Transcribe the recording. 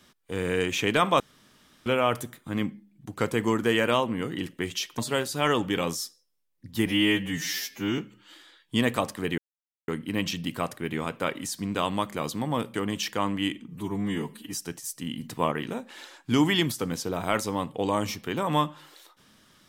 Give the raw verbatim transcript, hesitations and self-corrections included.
Ee, şeyden bahsediyorlar artık hani bu kategoride yer almıyor ilk beş çıktı. Montrezl Harrell biraz geriye düştü. Yine katkı veriyor. Yine ciddi katkı veriyor. Hatta ismini de anmak lazım ama öne çıkan bir durumu yok istatistiği itibarıyla. Lou Williams da mesela her zaman olağan şüpheli ama